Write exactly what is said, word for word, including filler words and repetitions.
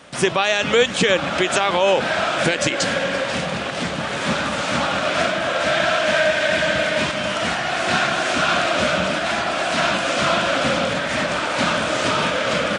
Bayern München, Pizarro verzieht.